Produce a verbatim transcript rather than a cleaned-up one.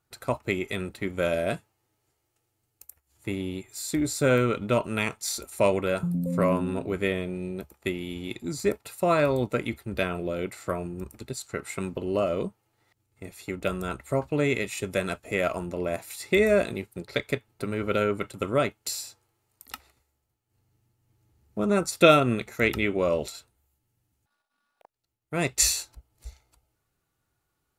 copy into there the suso.nats folder from within the zipped file that you can download from the description below. If you've done that properly, it should then appear on the left here, and you can click it to move it over to the right. When that's done, create new world. Right.